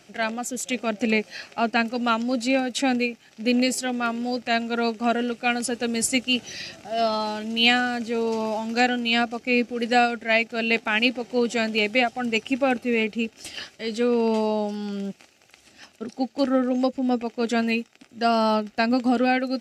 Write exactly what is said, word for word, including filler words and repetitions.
drama सृष्टि करते आउ मामू जी अच्छा दिनेश मामू घर लोकाण सहित मिसिकी निया जो अंगार निया पकई पोड़ीदा ट्राए कले पानी पकाउछंती एबे आपण देखि पारथिबे एठी जो कुकुर रूम फुम पकाउछंती घर आड़